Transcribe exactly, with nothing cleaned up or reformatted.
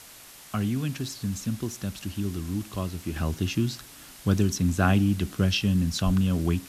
Are you interested in simple steps to heal the root cause of your health issues? Whether it's anxiety, depression, insomnia, weight